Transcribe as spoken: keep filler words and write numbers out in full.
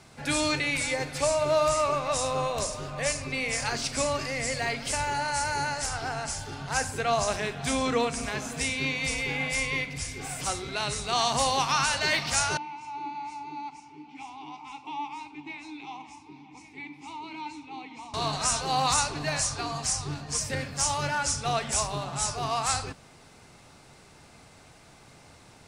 دوني تو إني أشكو إليك از راه دور و نزدیک صلی الله علیک یا ابا عبدالله حسین تار الله یا ابا عبدالله حسین تار الله یا ابا عبدالله